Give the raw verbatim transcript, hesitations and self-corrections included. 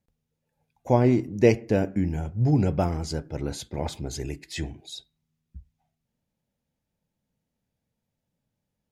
Quai detta üna buna basa per las prosmas elecziuns.